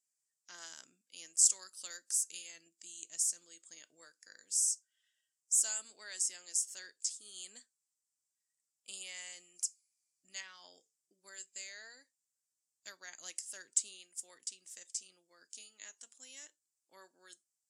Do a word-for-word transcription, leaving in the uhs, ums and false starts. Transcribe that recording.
um, and store clerks and the assembly plant workers. Some were as young as thirteen, and now were there around like thirteen, fourteen, fifteen working at the plant, or were